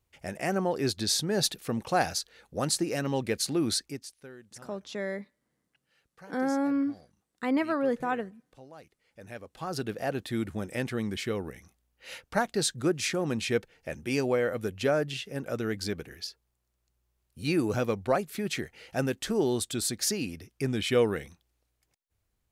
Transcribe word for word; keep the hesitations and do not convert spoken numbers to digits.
An animal is dismissed from class once the animal gets loose its third time. Culture. Practice um, at home. I never Be really prepared, thought of... polite, and have a positive attitude when entering the show ring. Practice good showmanship and be aware of the judge and other exhibitors. You have a bright future and the tools to succeed in the show ring.